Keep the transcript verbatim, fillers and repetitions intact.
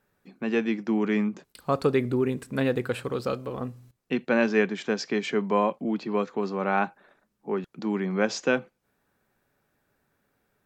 Negyedik Durint. Hatodik Durint, negyedik a sorozatban van. Éppen ezért is lesz később a, úgy hivatkozva rá, hogy Durin veszte.